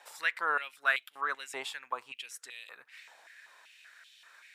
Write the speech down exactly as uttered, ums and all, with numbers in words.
flicker of, like, realization what he just did.